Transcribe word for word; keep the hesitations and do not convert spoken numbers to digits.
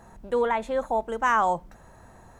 ดูรายชื่อครบหรือเปล่า